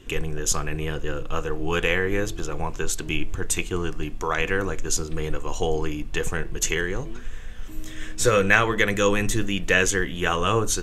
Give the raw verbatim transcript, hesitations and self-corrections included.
getting this on any of the other wood areas because I want this to be particularly brighter, like this is made of a wholly different material. So now we're going to go into the desert yellow. It's a